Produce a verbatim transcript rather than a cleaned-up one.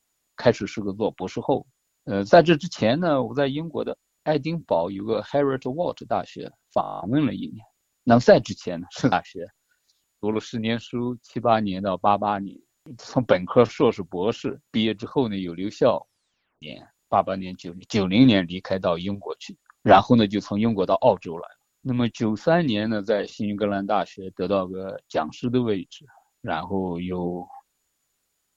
开始是个做博士后。呃，在这之前呢，我在英国的爱丁堡有个 Heriot Watt 大学访问了一年。那么在之前呢，是大学读了十年书，七八年到八八年，从本科、硕士、博士毕业之后呢，有留校年，八八年、九九零年离开到英国去，然后呢就从英国到澳洲来了。那么九三年呢，在新英格兰大学得到个讲师的位置，然后又